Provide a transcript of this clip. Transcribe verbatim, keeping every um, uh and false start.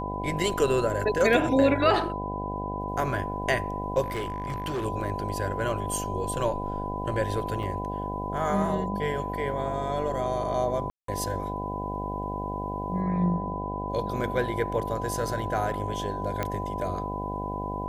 Il drink lo devo dare a te. Però furbo. A me. Eh, ok, il tuo documento mi serve, non il suo, se no non abbiamo risolto niente. Ah, mm. ok, ok, ma allora va bene, se ne va. Mm. O come quelli che portano la tessera sanitaria invece della carta d'identità.